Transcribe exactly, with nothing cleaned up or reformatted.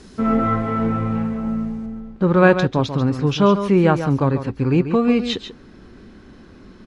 Dobroveče, poštovani slušalci, ja sam Gorica Filipović.